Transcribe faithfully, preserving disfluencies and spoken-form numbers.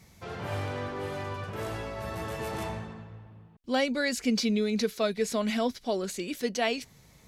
Labor is continuing to focus on health policy for day